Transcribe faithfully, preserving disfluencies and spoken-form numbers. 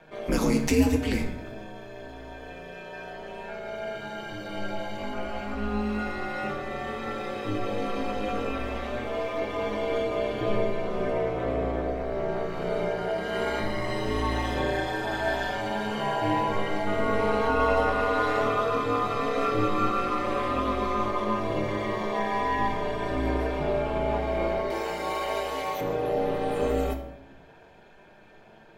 με γοητεία διπλή.